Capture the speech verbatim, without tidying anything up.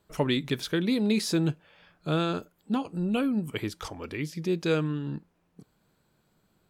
probably give us a go. Liam Neeson, uh, not known for his comedies. He did um,